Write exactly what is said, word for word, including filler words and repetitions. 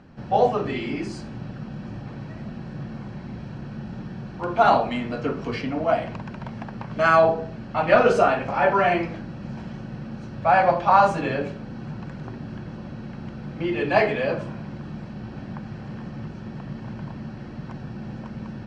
Both of these repel, meaning that they're pushing away. Now, on the other side, if I bring, if I have a positive meet a negative,